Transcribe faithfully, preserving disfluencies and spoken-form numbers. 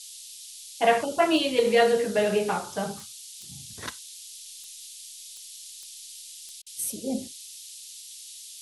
E raccontami del viaggio più bello che hai fatto. Sì.